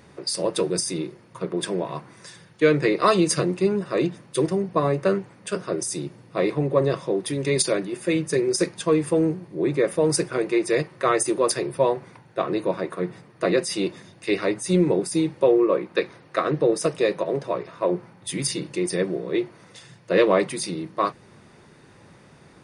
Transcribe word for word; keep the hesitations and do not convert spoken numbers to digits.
所做嘅事。佢補充話，讓皮埃爾曾經喺總統拜登出行時喺空軍一號專機上以非正式吹風會嘅方式向記者介紹過情況，但呢個係佢第一次企喺詹姆斯布雷迪簡報室嘅講台後主持記者會。第一位主持白